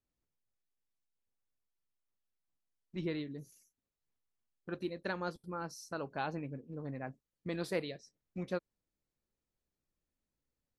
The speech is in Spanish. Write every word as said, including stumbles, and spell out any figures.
digerible. Pero tiene tramas más alocadas en, en lo general, menos serias. Muchas.